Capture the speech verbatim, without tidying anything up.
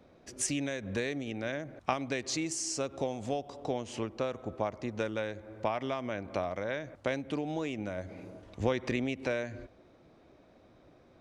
ține de mine. Am decis să convoc consultări cu partidele parlamentare pentru mâine. Voi trimite